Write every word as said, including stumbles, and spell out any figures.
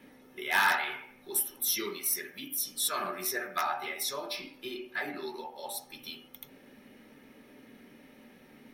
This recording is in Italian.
Le aree, costruzioni e servizi sono riservate ai soci e ai loro ospiti.